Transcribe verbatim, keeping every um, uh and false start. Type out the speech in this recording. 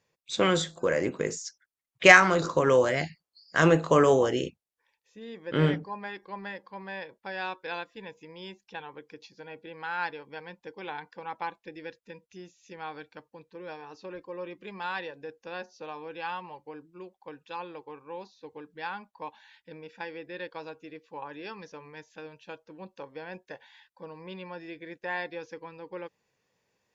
Sono sicura di questo. Che amo il colore, amo i colori. Sì, vedere Mm. come, come, come poi a- alla fine si mischiano perché ci sono i primari, ovviamente quella è anche una parte divertentissima perché appunto lui aveva solo i colori primari, ha detto adesso lavoriamo col blu, col giallo, col rosso, col bianco e mi fai vedere cosa tiri fuori. Io mi sono messa ad un certo punto, ovviamente con un minimo di criterio, secondo quello